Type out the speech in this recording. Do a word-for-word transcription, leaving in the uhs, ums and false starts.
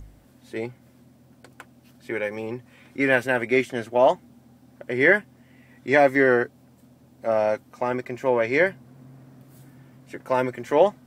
See? See what I mean? Even has navigation as well. Right here. You have your uh, climate control right here. It's your climate control.